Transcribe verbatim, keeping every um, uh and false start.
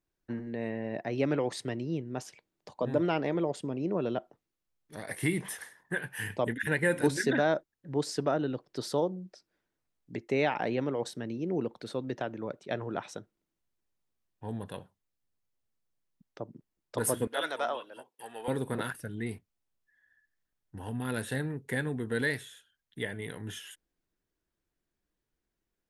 عن آه، ايام العثمانيين مثلا. مم. تقدمنا عن ايام العثمانيين ولا لا؟ اكيد. طب يبقى احنا كده بص اتقدمنا. بقى بص بقى للاقتصاد بتاع ايام العثمانيين والاقتصاد بتاع دلوقتي، انه الاحسن؟ هم طبعا. طب بس خد بالك، تقدمنا هم بقى ولا لا؟ هم برضو كان احسن ليه؟ ما هم علشان كانوا ببلاش، يعني مش